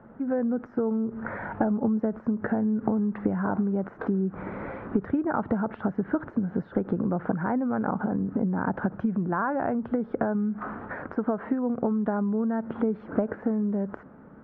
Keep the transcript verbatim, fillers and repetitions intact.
Nutzung ähm, umsetzen können, und wir haben jetzt die Vitrine auf der Hauptstraße vierzehn, das ist schräg gegenüber von Heinemann, auch in, in einer attraktiven Lage eigentlich, ähm, zur Verfügung, um da monatlich wechselnde